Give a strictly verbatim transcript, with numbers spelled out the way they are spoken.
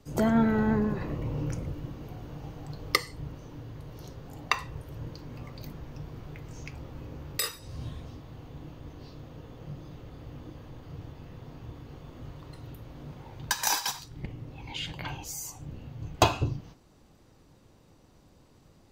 짠. Yan na siya, guys.